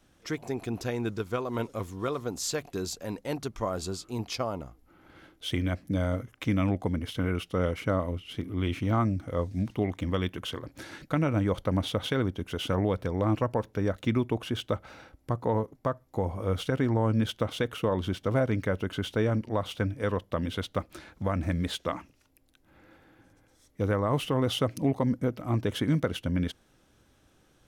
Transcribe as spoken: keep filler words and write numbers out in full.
Trickton contained the development of relevant sectors and enterprises in China. Siinä Kiinan ulkoministerin edustaja Xiao Lijiang tulkin välityksellä. Kanadan johtamassa selvityksessä luetellaan raportteja kidutuksista, pako, pakkosteriloinnista, seksuaalisista väärinkäytöksistä ja lasten erottamisesta vanhemmistaan. Ja täällä Australiassa ulko, anteeksi, ympäristöministeri